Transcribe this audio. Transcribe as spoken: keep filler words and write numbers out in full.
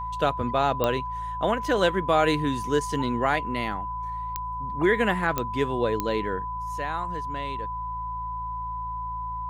stopping by, buddy. I want to tell everybody who's listening right now, we're going to have a giveaway later. Sal has made a